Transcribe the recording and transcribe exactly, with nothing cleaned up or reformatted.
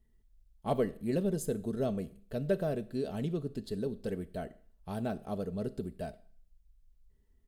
அவள் இளவரசர் குர்ராமை கந்தகாருக்கு அணிவகுத்துச் செல்ல உத்தரவிட்டாள், ஆனால் அவர் மறுத்துவிட்டார்.